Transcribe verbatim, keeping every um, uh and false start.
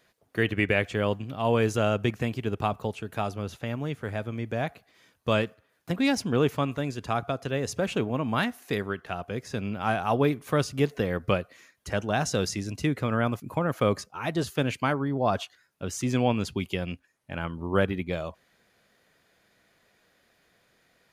Great to be back, Gerald. Always a big thank you to the Pop Culture Cosmos family for having me back. But I think we got some really fun things to talk about today, especially one of my favorite topics, and I, I'll wait for us to get there, but Ted Lasso Season two coming around the corner, folks. I just finished my rewatch of Season one this weekend, and I'm ready to go.